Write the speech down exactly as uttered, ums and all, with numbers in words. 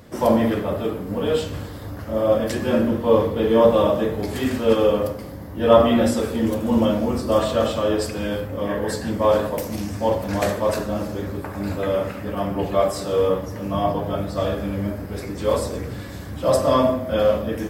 Familie Tatărcu Mureș. Evident, după perioada de COVID, era bine să fim mult mai mulți, dar și așa este o schimbare foarte mare față de anul trecut, când eram blocați în a organiza evenimente prestigioase. Și asta, evident,